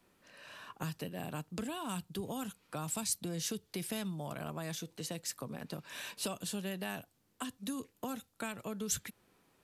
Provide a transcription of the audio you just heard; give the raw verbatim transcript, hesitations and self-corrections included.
Att det där, att bra att du orkar fast du är sjuttiofem år, eller var jag sjuttiosex kommer jag till. Så, så det där, att du orkar och du skriver